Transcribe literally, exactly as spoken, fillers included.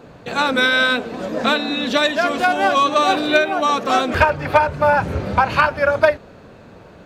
أمان الجيش صولا للوطن. خالتي فاطمة الحاضرة بين